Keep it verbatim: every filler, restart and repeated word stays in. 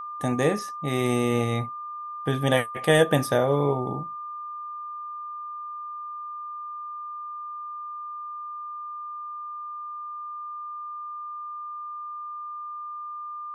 ¿entendés? Eh, pues mira que había pensado,